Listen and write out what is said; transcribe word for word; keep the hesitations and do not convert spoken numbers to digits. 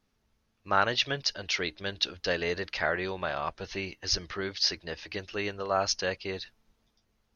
Management and treatment of dilated cardiomyopathy has improved significantly in the last decade.